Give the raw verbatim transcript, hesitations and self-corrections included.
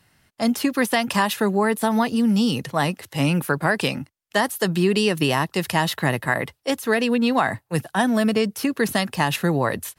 And two percent cash rewards on what you need, like paying for parking. That's the beauty of the Active Cash credit card. It's ready when you are, with unlimited two percent cash rewards.